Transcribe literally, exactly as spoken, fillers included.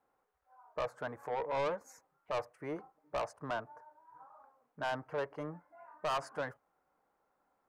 past twenty-four hours, past week, past month. Now I'm clicking past twenty.